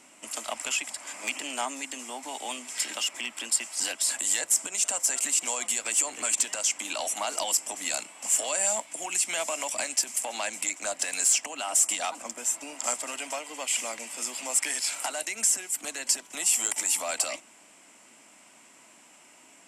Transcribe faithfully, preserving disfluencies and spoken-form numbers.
abgeschickt. Mit dem Namen, mit dem Logo und das Spielprinzip selbst. Jetzt bin ich tatsächlich neugierig und möchte das Spiel auch mal ausprobieren. Vorher hole ich mir aber noch einen Tipp von meinem Gegner Dennis Stolarski ab. Am besten einfach nur den Ball rüberschlagen und versuchen, was geht. Allerdings hilft mir der Tipp nicht wirklich weiter.